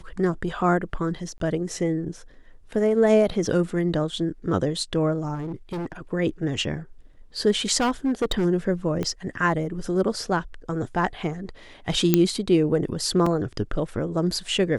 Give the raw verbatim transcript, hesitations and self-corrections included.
could not be hard upon his budding sins, for they lay at his overindulgent mother's door-line in a great measure. So she softened the tone of her voice and added, with a little slap on the fat hand, as she used to do when it was small enough to pilfer lumps of sugar